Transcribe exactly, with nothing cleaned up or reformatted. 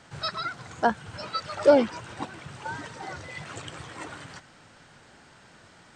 বাহ! ওই